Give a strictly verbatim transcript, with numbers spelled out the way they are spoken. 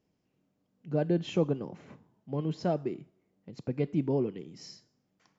Garden Stroganoff Monsunabe and Spaghetti Bolognese